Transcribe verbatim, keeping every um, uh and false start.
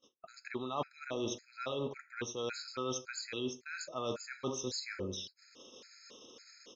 El Tribunal podrà disposar la incorporació de dades especialistes a les següents sessions.